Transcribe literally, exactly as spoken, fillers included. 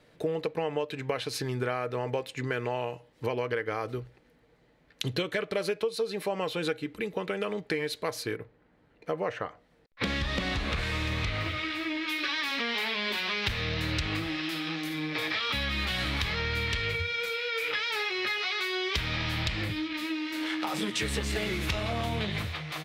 conta para uma moto de baixa cilindrada, uma moto de menor valor agregado. Então eu quero trazer todas essas informações aqui. Por enquanto eu ainda não tenho esse parceiro. Eu vou achar. As notícias vêm e vão,